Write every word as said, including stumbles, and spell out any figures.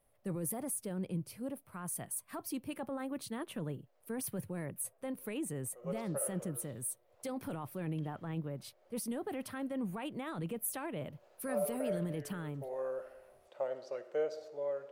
The Rosetta Stone intuitive process helps you pick up a language naturally, first with words, then phrases, then sentences. Don't put off learning that language. There's no better time than right now to get started. For a very limited time. For times like this, Lord.